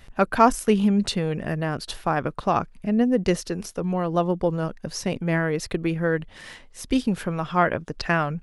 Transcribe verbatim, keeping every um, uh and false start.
A costly hymn tune announced five o'clock, and in the distance the more lovable note of Saint Mary's could be heard, speaking from the heart of the town.